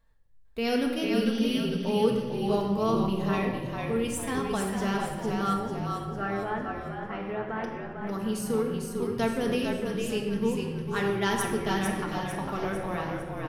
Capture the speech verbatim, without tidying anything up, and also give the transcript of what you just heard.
তেওঁলোকে দিল্লী, অউধ, বংগ, বিহাৰ, উৰিষ্যা, পঞ্জাৱ, কুমাওঁ, গড়ৱাল, হায়দৰাবাদ, মহীশূৰ, উত্তৰ প্ৰদেশ, সিন্ধু আৰু ৰাজপুতানা শাসকসকলৰ পৰা